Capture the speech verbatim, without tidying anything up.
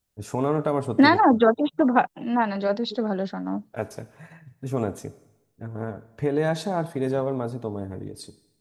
শোনানোটা আমার সত্যি না খুব না, ভালো। যথেষ্ট ভা- না না, যথেষ্ট ভালো শোনাও। আচ্ছা, শোনাচ্ছি। আহ, ফেলে আসা আর ফিরে যাওয়ার মাঝে তোমায় হারিয়েছি।